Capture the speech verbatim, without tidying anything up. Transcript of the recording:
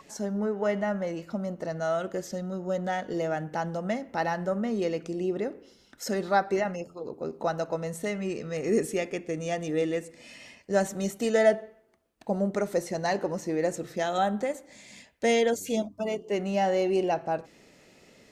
Soy muy buena, me dijo mi entrenador que soy muy buena levantándome, parándome y el equilibrio. Soy rápida, me dijo, cu- cuando comencé mi- me decía que tenía niveles, las- mi estilo era como un profesional, como si hubiera surfeado antes, pero siempre tenía débil la parte.